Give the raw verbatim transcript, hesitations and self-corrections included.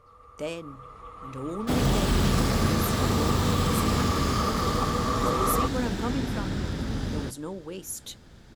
Then, and only then, you'll see where I'm coming from. There was no waste.